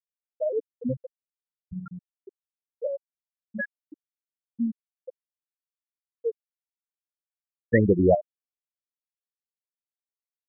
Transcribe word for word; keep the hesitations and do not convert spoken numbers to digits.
Thing to be